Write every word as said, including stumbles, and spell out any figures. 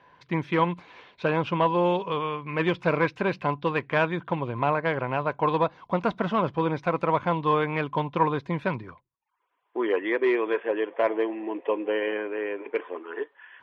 extinción se hayan sumado uh, medios terrestres tanto de Cádiz como de Málaga, Granada, Córdoba. ¿Cuántas personas pueden estar trabajando en el control de este incendio? Uy, allí ha habido desde ayer tarde un montón de, de, de personas, ¿eh?